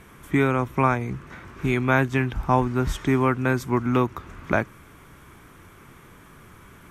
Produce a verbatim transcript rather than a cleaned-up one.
fear of flying. He imagined how the stewardess would look like